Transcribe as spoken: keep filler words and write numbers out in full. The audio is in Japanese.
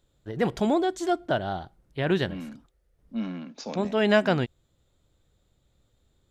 で, でも友達だったらやるじゃないですか、うんうんそうね、本当に仲のいい